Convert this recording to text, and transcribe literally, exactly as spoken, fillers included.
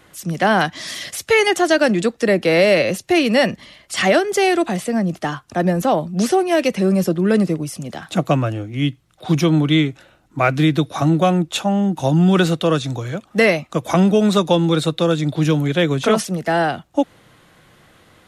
습니다. 스페인을 찾아간 유족들에게 스페인은 자연재해로 발생한 일이다 라면서 무성의하게 대응해서 논란이 되고 있습니다. 잠깐만요. 이 구조물이 마드리드 관광청 건물에서 떨어진 거예요? 네. 그러니까 관공서 건물에서 떨어진 구조물이라 이거죠? 그렇습니다. 어?